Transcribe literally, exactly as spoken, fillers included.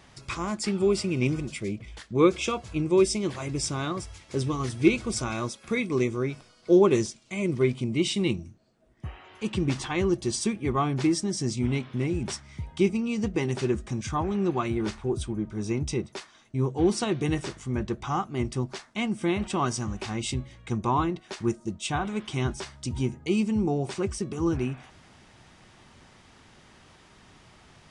parts invoicing and inventory, workshop invoicing and labour sales, as well as vehicle sales, pre-delivery, orders and reconditioning. It can be tailored to suit your own business's unique needs, giving you the benefit of controlling the way your reports will be presented. You will also benefit from a departmental and franchise allocation combined with the chart of accounts to give even more flexibility